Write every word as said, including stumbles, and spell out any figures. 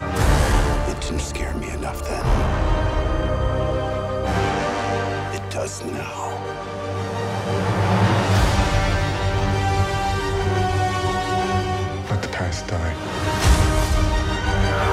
It didn't scare me enough then. It does now. Let the past die.